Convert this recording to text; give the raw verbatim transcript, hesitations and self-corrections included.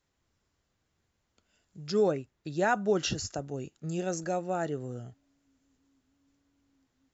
джой я больше с тобой не разговариваю